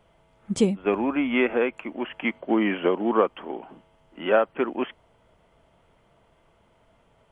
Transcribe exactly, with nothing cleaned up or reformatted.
जी। जरूरी ये है कि उसकी कोई जरूरत हो या फिर उस